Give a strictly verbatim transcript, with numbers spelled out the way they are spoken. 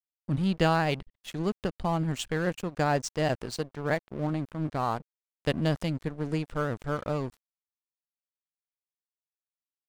When he died, she looked upon her spiritual guide's death as a direct warning from God that nothing could relieve her of her oath.